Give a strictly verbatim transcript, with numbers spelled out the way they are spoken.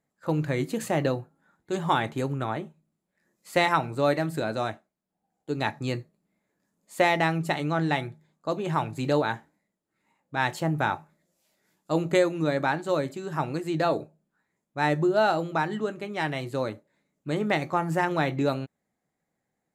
Không thấy chiếc xe đâu. Tôi hỏi thì ông nói xe hỏng rồi, đem sửa rồi. Tôi ngạc nhiên. Xe đang chạy ngon lành, có bị hỏng gì đâu ạ? À? Bà chen vào. Ông kêu người bán rồi chứ hỏng cái gì đâu. Vài bữa ông bán luôn cái nhà này rồi. Mấy mẹ con ra ngoài đường